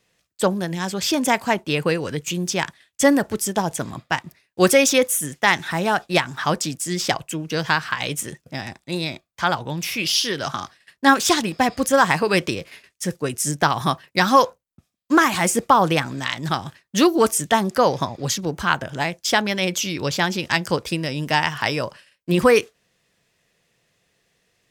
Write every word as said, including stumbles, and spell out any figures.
中的人，他说现在快跌回我的均价，真的不知道怎么办。我这些子弹还要养好几只小猪，就是他孩子，因为她老公去世了哈。那下礼拜不知道还会不会跌，这鬼知道哈。然后卖还是抱两难哈。如果子弹够哈，我是不怕的。来，下面那一句，我相信 Uncle 听了应该还有，你会